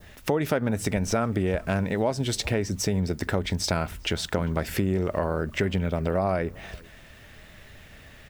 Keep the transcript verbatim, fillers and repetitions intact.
forty-five minutes against Zambia, and it wasn't just a case, it seems, of the coaching staff just going by feel or judging it on their eye.